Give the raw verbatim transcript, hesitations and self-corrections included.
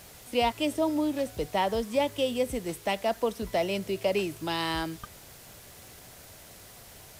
ya que son muy respetados, ya que ella se destaca por su talento y carisma.